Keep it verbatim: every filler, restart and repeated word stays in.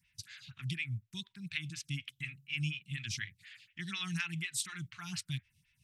of getting booked and paid to speak in any industry. You're going to learn how to get started prospecting